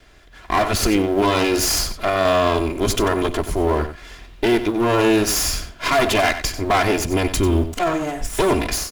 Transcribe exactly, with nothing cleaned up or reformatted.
obviously was, um, what's the word I'm looking for? It was hijacked by his mental oh, yes. illness.